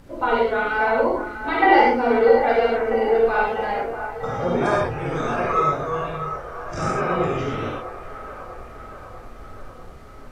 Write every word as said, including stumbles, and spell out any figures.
పాలి రామారావు మండల అధికారులు ప్రజాప్రతినిధులు పాల్గొన్నారు.